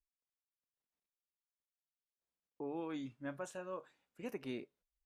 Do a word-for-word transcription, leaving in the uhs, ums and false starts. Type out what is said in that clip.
Uy, me ha pasado, fíjate que